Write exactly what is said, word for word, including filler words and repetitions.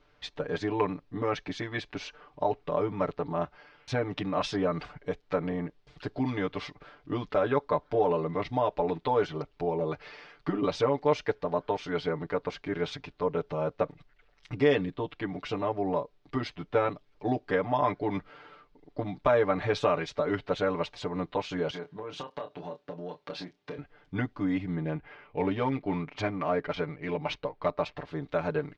sitä. Ja silloin myöskin sivistys auttaa ymmärtämään senkin asian, että niin se kunnioitus yltää joka puolelle, myös maapallon toiselle puolelle. Kyllä se on koskettava tosiasia, mikä tuossa kirjassakin todetaan, että geenitutkimuksen avulla pystytään lukemaan, kun, kun päivän Hesarista yhtä selvästi semmoinen tosiasia, että noin satatuhatta vuotta sitten nykyihminen oli jonkun sen aikaisen ilmastokatastrofin tähden